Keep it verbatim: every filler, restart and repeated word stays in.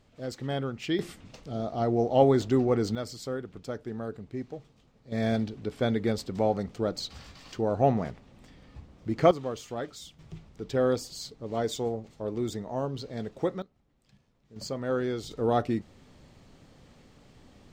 As Commander-in-Chief, uh, I will always do what is necessary to protect the American people and defend against evolving threats to our homeland. Because of our strikes, the terrorists of ISIL are losing arms and equipment. In some areas, Iraqi